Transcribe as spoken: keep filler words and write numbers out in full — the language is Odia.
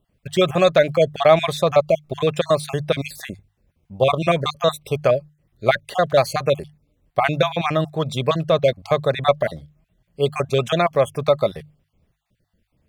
ଦୁର୍ଯ୍ୟୋଧନ ତାଙ୍କ ପରାମର୍ଶଦାତା ପୁରୋଚନ ସହିତ ମିଶି ବର୍ଣ୍ଣବ୍ରତସ୍ଥିତ ଲାକ୍ଷା ପ୍ରାସାଦରେ ପାଣ୍ଡବମାନଙ୍କୁ ଜୀବନ୍ତ ଦଗ୍ଧ କରିବା ପାଇଁ ଏକ ଯୋଜନା ପ୍ରସ୍ତୁତ କଲେ।